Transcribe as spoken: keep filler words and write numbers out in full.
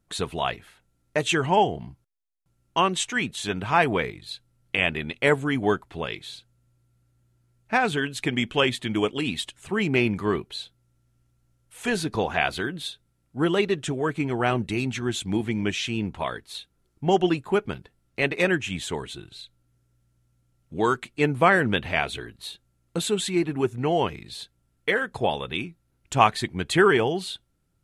of life, at your home, on streets and highways, and in every workplace. Hazards can be placed into at least three main groups. Physical hazards, related to working around dangerous moving machine parts, mobile equipment, and energy sources. Work environment hazards, associated with noise, air quality, toxic materials,